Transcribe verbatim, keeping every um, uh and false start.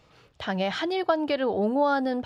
당의 한일 관계를 옹호하는